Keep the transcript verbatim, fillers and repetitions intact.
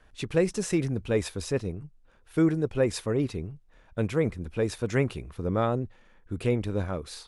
She placed a seat in the place for sitting, food in the place for eating, and drink in the place for drinking for the man who came to the house.